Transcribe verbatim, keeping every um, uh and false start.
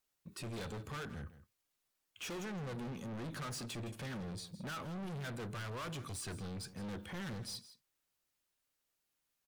to the other partner. Children living in reconstituted families not only have their biological siblings and their parents,